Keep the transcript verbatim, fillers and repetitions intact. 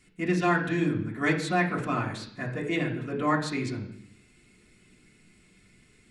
It is our doom, the great sacrifice at the end of the dark season.